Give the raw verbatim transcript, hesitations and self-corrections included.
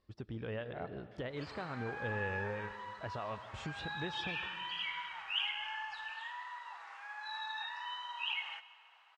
Stabil, og jeg, ja. jeg elsker ham jo, øh, altså, og synes, hvis han...